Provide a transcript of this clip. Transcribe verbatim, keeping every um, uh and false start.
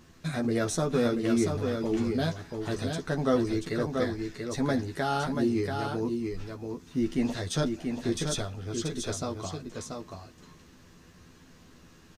係咪又收到有議員嘅報員咧？係提出根據會議記錄嘅。請問而家議員有冇議員有冇意見提出？意見提出場作出呢個修改？